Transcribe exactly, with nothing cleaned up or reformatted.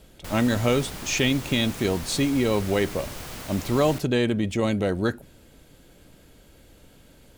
I'm your host, Shane Canfield, C E O of WEPA. I'm thrilled today to be joined by Rick